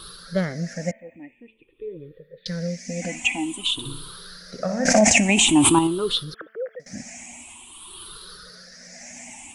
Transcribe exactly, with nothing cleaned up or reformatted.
Then, for this was my first experience of the shadow-folded transition, the odd alteration of my emotions.